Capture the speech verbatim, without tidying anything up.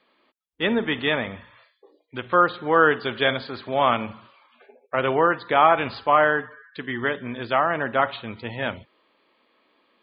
In the beginning, the first words of Genesis one are the words God inspired to be written as our introduction to Him.